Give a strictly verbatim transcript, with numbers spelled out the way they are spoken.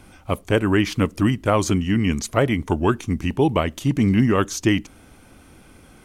a federation of three thousand unions fighting for working people by keeping New York State